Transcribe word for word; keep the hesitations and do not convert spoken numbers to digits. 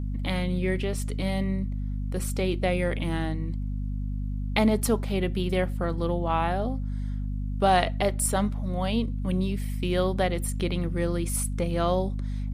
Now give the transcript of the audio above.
and you're just in the state that you're in, and it's okay to be there for a little while. But at some point, when you feel that it's getting really stale